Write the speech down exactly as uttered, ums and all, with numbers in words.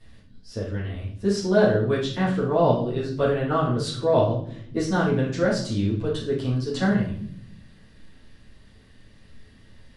said Renee. "This letter, which, after all, is but an anonymous scrawl, is not even addressed to you, but to the king's attorney."